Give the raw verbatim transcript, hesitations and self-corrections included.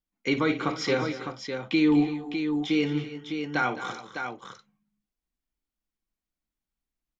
Ei foicotio, giw, giw, gin, gin, dawch, dawch.